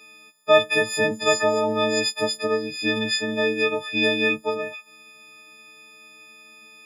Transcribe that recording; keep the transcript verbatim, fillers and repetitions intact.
Parte centra cada una de estas tradiciones en la ideología y el poder.